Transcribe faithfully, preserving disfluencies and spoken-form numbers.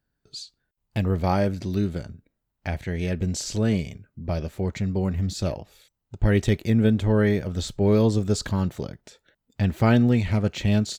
and revived Leuven after he had been slain by the Fortune-born himself. The party take inventory of the spoils of this conflict, and finally have a chance